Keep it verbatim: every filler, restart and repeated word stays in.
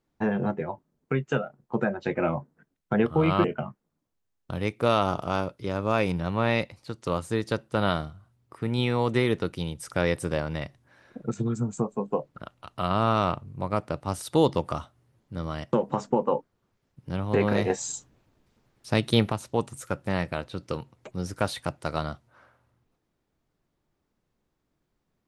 えー、待てよ。これ言っちゃだ答えになっちゃうけど、まあ、旅行行くあでかな。あ、あれか。あ、やばい。名前、ちょっと忘れちゃったな。国を出るときに使うやつだよね。そうそうそうそうそう。ああー、わかった。パスポートか。名前。そう、パスポート。なるほ正どね。解です。最近パスポート使ってないからちょっと難しかったかな。